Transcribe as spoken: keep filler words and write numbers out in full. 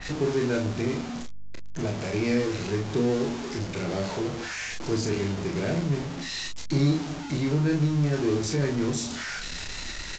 Es importante la tarea, el reto, el trabajo, pues de reintegrarme. Y, y una niña de once años